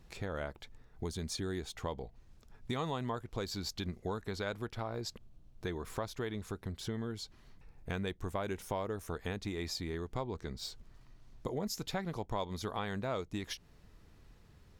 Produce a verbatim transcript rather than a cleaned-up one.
CARE Act, was in serious trouble. The online marketplaces didn't work as advertised, they were frustrating for consumers, and they provided fodder for anti-A C A Republicans. But once the technical problems are ironed out, the ex-